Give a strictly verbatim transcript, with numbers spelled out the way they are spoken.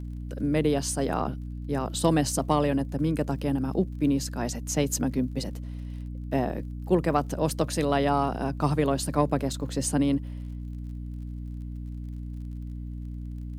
mediassa ja, ja somessa paljon, että minkä takia nämä uppiniskaiset seitsemänkymppiset ö, kulkevat ostoksilla ja kahviloissa, kauppakeskuksissa, niin